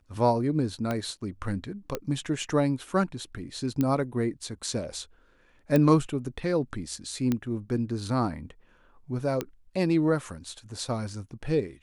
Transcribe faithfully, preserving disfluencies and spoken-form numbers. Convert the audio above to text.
The volume is nicely printed, but Mister Strang's frontispiece is not a great success, and most of the tailpieces seem to have been designed without any reference to the size of the page.